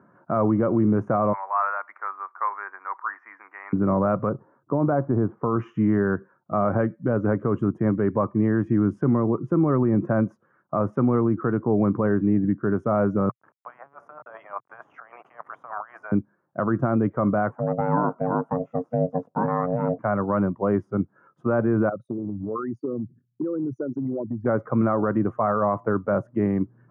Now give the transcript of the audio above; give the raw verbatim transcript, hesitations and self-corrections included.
Uh, we got we missed out on a lot of that because of COVID and no preseason games and all that. But going back to his first year uh, head, as the head coach of the Tampa Bay Buccaneers, he was similar, similarly intense, uh, similarly critical when players need to be criticized. Uh, but he just said that, you know, this training camp, for some reason, every time they come back from kind of run in place. And so that is absolutely worrisome, you know, in the sense that you want these guys coming out ready to fire off their best game